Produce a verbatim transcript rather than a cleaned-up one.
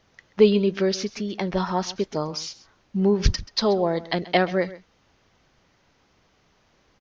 The university and the hospitals moved toward an ever